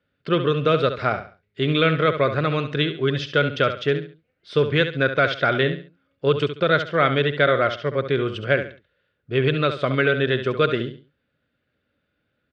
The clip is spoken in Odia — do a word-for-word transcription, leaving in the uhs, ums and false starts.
ନେତୃବୃନ୍ଦ ଯଥା ଇଂଲଣ୍ଡର ପ୍ରଧାନମନ୍ତ୍ରୀ ୱିନଷ୍ଟନ୍ ଚର୍ଚ୍ଚିଲ୍, ସୋଭିଏତ୍ ନେତା ଷ୍ଟାଲିନ୍ ଓ ଯୁକ୍ତରାଷ୍ଟ୍ର ଆମେରିକାର ରାଷ୍ଟ୍ରପତି ରୁଜଭେଲ୍ଟ ବିଭିନ୍ନ ସମ୍ମିଳନୀରେ ଯୋଗଦେଇ